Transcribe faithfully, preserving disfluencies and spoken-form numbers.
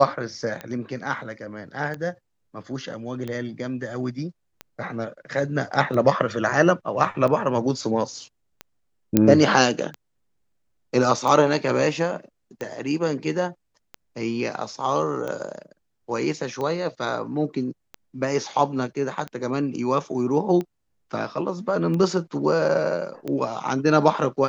بحر الساحل يمكن احلى كمان، اهدى، ما فيهوش امواج اللي هي الجامده قوي دي. فاحنا خدنا احلى بحر في العالم او احلى بحر موجود في مصر. مم. تاني حاجه الاسعار هناك يا باشا تقريبا كده هي اسعار آه، كويسه شويه، فممكن باقي اصحابنا كده حتى كمان يوافقوا يروحوا، فخلاص بقى ننبسط و... وعندنا بحر كويس.